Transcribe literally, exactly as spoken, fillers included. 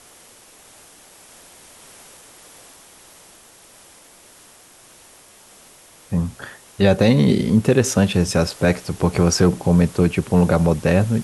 Sim. E é até interessante esse aspecto, porque você comentou, tipo, um lugar moderno